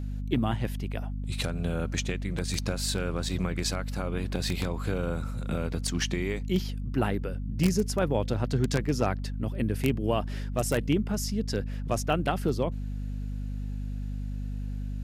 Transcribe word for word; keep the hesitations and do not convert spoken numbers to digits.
immer heftiger. Ich kann äh, bestätigen, dass ich das, äh, was ich mal gesagt habe, dass ich auch äh, äh, dazu stehe. Ich bleibe. Diese zwei Worte hatte Hütter gesagt, noch Ende Februar. Was seitdem passierte, was dann dafür sorgt,